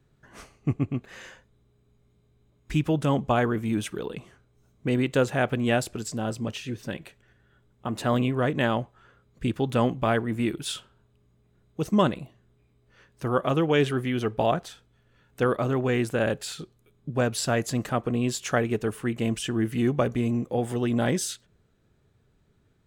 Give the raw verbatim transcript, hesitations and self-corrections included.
People don't buy reviews, really. Maybe it does happen, yes, but it's not as much as you think. I'm telling you right now, people don't buy reviews with money. There are other ways reviews are bought. There are other ways that websites and companies try to get their free games to review by being overly nice.